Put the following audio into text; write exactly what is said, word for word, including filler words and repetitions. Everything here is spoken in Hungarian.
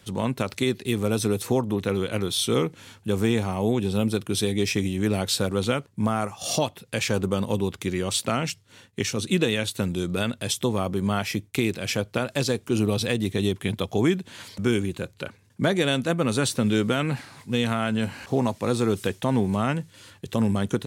Tehát két évvel ezelőtt fordult elő először, hogy a dupla vé há ó, hogy az a Nemzetközi Egészségügyi Világszervezet már hat esetben adott ki riasztást, és az idei esztendőben ez további másik két esettel, ezek közül az egyik egyébként a Covid, bővítette. Megjelent ebben az esztendőben néhány hónappal ezelőtt egy tanulmány, egy tanulmány